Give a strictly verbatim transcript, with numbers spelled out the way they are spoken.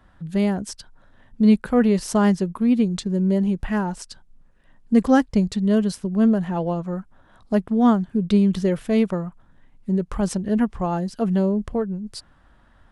advanced, many courteous signs of greeting to the men he passed. Neglecting to notice the women, however, like one who deemed their favor in the present enterprise of no importance.